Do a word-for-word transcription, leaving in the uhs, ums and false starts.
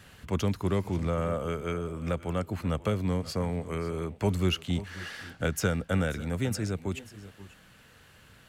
początku roku dla, dla Polaków na pewno są podwyżki cen energii. No więcej zapłaci.